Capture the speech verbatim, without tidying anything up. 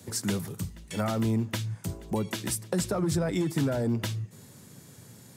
next level. You know what I mean? But it's established in eighty-nine.